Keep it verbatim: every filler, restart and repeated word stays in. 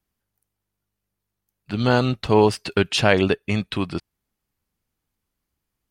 The man tossed a child into the